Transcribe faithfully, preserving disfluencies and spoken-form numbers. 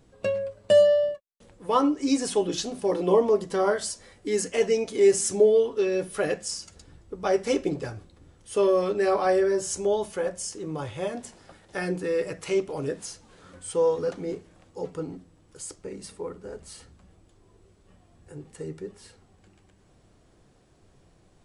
One easy solution for the normal guitars is adding a small uh, frets by taping them. So now I have a small frets in my hand and uh, a tape on it. So let me open a space for that and tape it.